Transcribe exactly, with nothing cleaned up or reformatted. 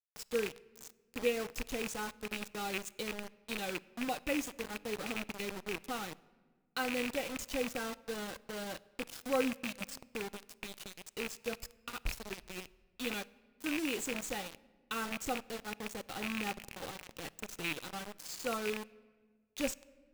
spree to be able to chase after these guys in, you know, my, basically my favourite hunting game of all time. And then getting to chase after the, the trophies for the species is just absolutely, you know, for me it's insane. And something, like I said, that I never thought I would get to see. And I'm so just